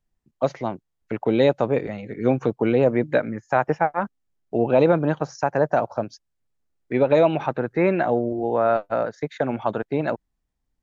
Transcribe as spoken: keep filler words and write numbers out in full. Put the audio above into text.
اصلا في الكليه طبيعي، يعني اليوم في الكليه بيبدا من الساعه تسعة، وغالبا بنخلص الساعه ثلاثة او خمسة. بيبقى غالبا محاضرتين او آه، سيكشن ومحاضرتين او